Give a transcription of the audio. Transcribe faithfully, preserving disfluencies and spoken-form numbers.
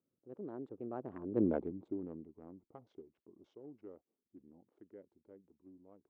The little man took him by the hand and led him to an underground passage, but the soldier did not forget to take the blue light